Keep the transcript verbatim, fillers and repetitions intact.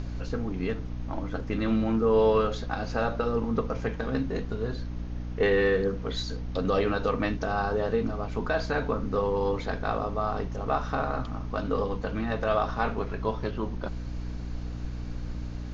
hace muy bien. Vamos, o sea, tiene un mundo, se ha adaptado al mundo perfectamente. Entonces, eh, pues cuando hay una tormenta de arena va a su casa, cuando se acaba va y trabaja, cuando termina de trabajar pues recoge su